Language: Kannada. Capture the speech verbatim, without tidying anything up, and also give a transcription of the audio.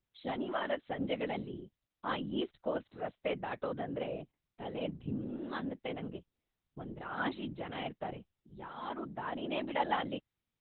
ಶನಿವಾರ ಸಂಜೆಗಳಲ್ಲಿ ಆ ಈಸ್ಟ್ ಕೋಸ್ಟ್ ರಸ್ತೆ ದಾಟೋದಂದ್ರೆ ತಲೆ ಧಿಮ್ ಅನ್ನುತ್ತೆ ನನಗೆ. ಒಂದ್ ರಾಶಿ ಜನ ಇರ್ತಾರೆ, ಯಾರು ದಾರಿನೇ ಬಿಡಲ್ಲ ಅಲ್ಲಿ.